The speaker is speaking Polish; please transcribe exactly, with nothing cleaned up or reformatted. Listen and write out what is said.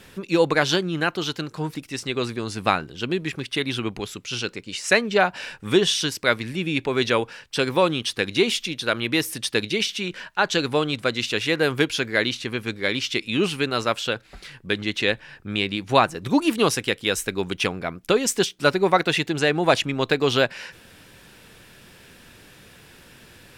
i obrażeni na to, że ten konflikt jest nierozwiązywalny. Że my byśmy chcieli, żeby po prostu przyszedł jakiś sędzia, wyższy, sprawiedliwy i powiedział czerwoni czterdzieści, czy tam niebiescy czterdzieści, a czerwoni dwadzieścia siedem, wy przegraliście, wy wygraliście i już wy na zawsze będziecie mieli władzę. Drugi wniosek, jaki ja z tego wyciągam, to jest też, dlatego warto się tym zajmować, mimo tego, że